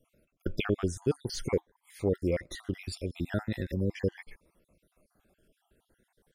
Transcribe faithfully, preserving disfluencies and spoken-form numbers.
but there was little scope for the activities of the young and energetic.